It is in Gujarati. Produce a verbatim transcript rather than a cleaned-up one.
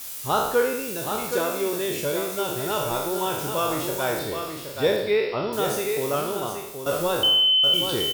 હાથકડીની નકલી ચાવીઓને શરીરના ઘણા ભાગોમાં છુપાવી શકાય છે, જેમ કે અનુનાસિક પોલાણોમાં અથવા છે.